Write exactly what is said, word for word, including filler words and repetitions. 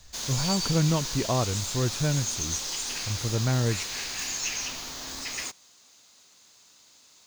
So how can I not be ardent for eternity and for the marriage